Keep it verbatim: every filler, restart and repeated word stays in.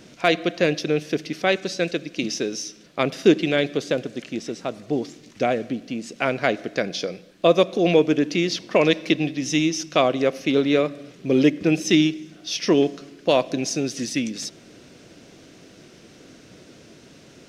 hypertension in fifty-five percent of the cases, and thirty-nine percent of the cases had both diabetes and hypertension. Other comorbidities, chronic kidney disease, cardiac failure, malignancy, stroke, Parkinson's disease.